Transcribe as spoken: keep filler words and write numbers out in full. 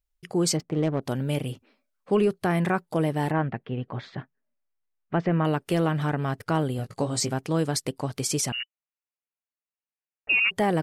ikuisesti levoton meri, huljuttaen rakkolevää rantakivikossa. Vasemmalla kellanharmaat kalliot kohosivat loivasti kohti sisä. Täällä